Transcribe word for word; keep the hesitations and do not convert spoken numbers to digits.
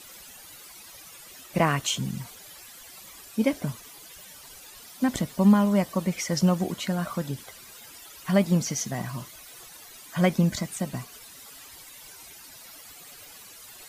Kráčím. Jde to. Napřed pomalu, jako bych se znovu učila chodit. Hledím si svého. Hledím před sebe.